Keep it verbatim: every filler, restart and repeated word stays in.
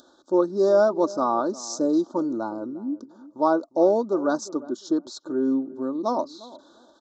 For here was I safe on land, while all the rest of the ship's crew were lost.